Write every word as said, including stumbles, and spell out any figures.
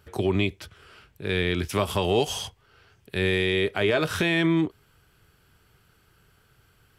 עקרונית לטווח ארוך. היה לכם